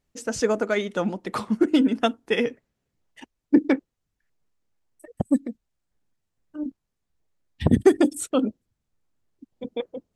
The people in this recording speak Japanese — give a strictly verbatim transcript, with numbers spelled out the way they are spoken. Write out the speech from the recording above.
した仕事がいいと思って公務員になって、そう